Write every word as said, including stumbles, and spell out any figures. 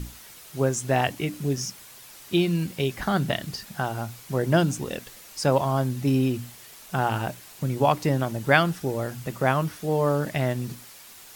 was that it was in a convent uh, where nuns lived. So on the uh, when you walked in on the ground floor, the ground floor and